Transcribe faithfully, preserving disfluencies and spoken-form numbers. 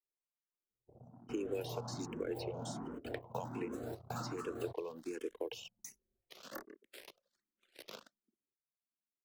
He was succeeded by James Conklin as head of the Columbia Records.